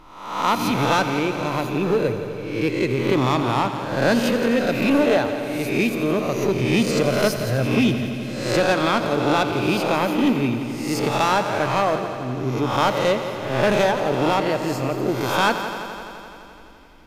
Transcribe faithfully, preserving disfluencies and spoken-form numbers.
आपकी बात में कहा भी हो गई। देखते देखते मामला रण क्षेत्र में तब्दील हो गया। इस बीच दोनों पक्षों के बीच जबरदस्त झड़प हुई। जगन्नाथ और गुलाब के बीच कहासुनी हुई। इसके बाद गधा और जो हाथ है बढ़ गया और गुलाब ने अपने समर्थकों के साथ